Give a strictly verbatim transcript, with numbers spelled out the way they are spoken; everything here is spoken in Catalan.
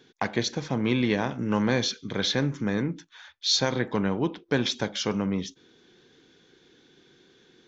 Aquesta família només recentment s'ha reconegut pels taxonomistes.